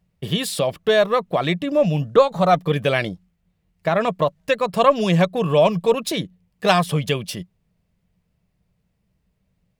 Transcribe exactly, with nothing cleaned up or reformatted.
ଏହି ସଫ୍ଟୱେୟାରର କ୍ୱାଲିଟି ମୋ ମୁଣ୍ଡ ଖରାପ କରିଦେଲାଣି, କାରଣ ପ୍ରତ୍ୟେକ ଥର ମୁଁ ଏହାକୁ ରନ୍ କରୁଛି, କ୍ରାସ ହୋଇଯାଉଛି।